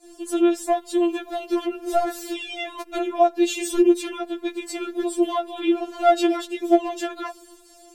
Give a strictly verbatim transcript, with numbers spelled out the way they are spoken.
Satisfacțiune pentru înțelesie, periode și soluționate petițiile consumatorilor în același timp vom încerca